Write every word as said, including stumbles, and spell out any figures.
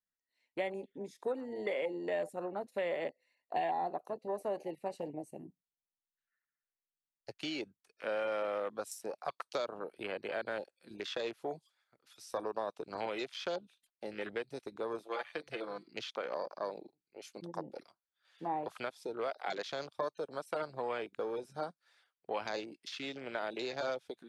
يعني مش كل الصالونات في آآ علاقات وصلت للفشل مثلًا. أكيد، آآ بس أكتر يعني أنا اللي شايفه في الصالونات إن هو يفشل، إن البنت تتجوّز واحد هي م مش طايقاه أو مش اهم، متقبّلاه، معاك. وفي نفس الوقت علشان خاطر مثلًا هو هيتجوّزها وهيشيل من عليها فكرة